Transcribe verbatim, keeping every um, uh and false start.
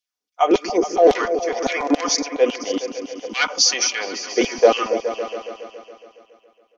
I'm looking forward to having more stability in my position being done